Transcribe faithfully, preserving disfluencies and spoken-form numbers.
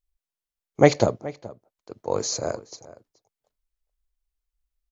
Mektab, the boy said.